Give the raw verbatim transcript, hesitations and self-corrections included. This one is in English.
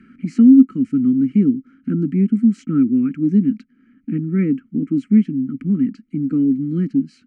He saw the coffin on the hill and the beautiful Snow White within it, and read what was written upon it in golden letters.